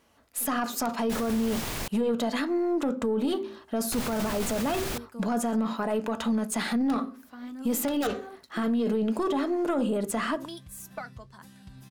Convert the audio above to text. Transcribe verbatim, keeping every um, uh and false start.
साफ सफाई गर्ने यो एउटा राम्रो टोली र सुपरभाइजरलाई बजारमा हराई पठाउन चाहन्न। यसैले हामीहरू यिनको राम्रो हेरचाह